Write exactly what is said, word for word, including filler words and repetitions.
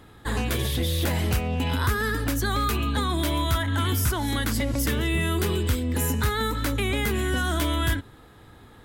你是谁 I don't know why I'm so much into you